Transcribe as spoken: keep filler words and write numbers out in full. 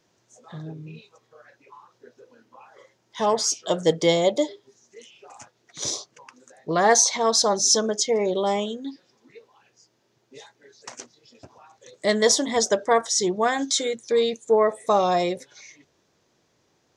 Um, House of the Dead. Last House on Cemetery Lane. And this one has the prophecy one, two, three, four, five.